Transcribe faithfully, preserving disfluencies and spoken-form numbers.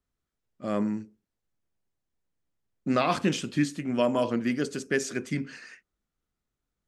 Ähm, nach den Statistiken waren wir auch in Vegas das bessere Team.